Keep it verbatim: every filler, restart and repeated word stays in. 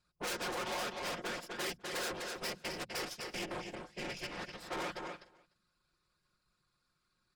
where there were large numbers right there, where we in the case of the fusion or disorder.